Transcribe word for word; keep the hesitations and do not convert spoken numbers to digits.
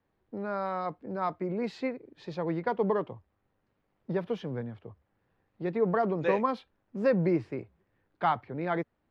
να, να απειλήσει σε εισαγωγικά τον πρώτο. Γι' αυτό συμβαίνει αυτό. Γιατί ο Μπράντον Τόμας δεν πείθει κάποιον.